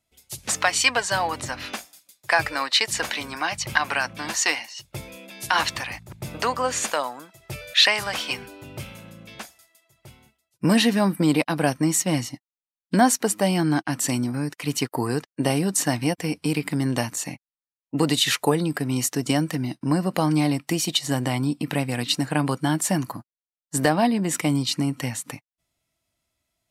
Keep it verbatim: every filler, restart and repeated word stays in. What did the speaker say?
Спасибо за отзыв. Как научиться принимать обратную связь. Авторы: Дуглас Стоун, Шейла Хин. Мы живем в мире обратной связи. Нас постоянно оценивают, критикуют, дают советы и рекомендации. Будучи школьниками и студентами, мы выполняли тысячи заданий и проверочных работ на оценку, сдавали бесконечные тесты.